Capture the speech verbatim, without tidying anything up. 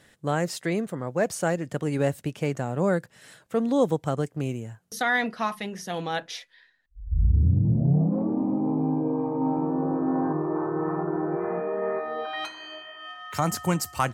Live stream from our website at W F P K dot org from Louisville Public Media. Sorry I'm coughing so much. Consequence Podcast.